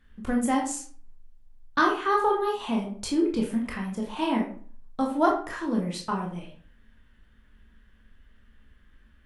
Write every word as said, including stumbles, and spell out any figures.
Princess, I have on my head two different kinds of hair. Of what colors are they?